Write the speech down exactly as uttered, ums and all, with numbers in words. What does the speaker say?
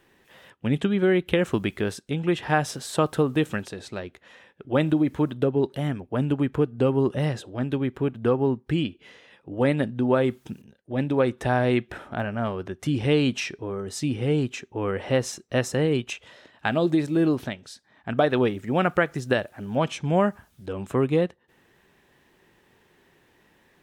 We need to be very careful because English has subtle differences, like when do we put double M, when do we put double S, when do we put double P, when do I when do I type, I don't know, the T H or C H or S H, and all these little things. And by the way, if you want to practice that and much more, don't forget